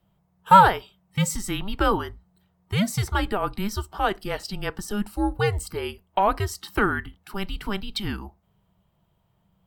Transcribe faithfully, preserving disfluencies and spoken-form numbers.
Hi, this is Amy Bowen. This is my Dog Days of Podcasting episode for Wednesday, August third, twenty twenty-two.